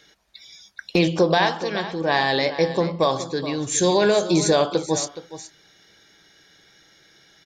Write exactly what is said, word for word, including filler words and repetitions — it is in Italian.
Il cobalto naturale è composto di un solo isotopo stabile.